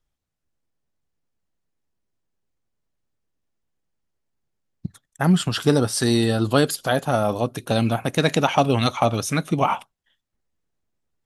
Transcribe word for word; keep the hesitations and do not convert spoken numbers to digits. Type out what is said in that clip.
لا مش مشكلة، بس الفايبس بتاعتها هتغطي الكلام ده. احنا كده كده حر، وهناك حر، بس هناك في بحر.